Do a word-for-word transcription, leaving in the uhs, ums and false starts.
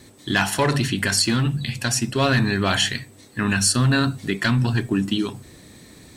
La fortificación está situada en el valle, en una zona de campos de cultivo.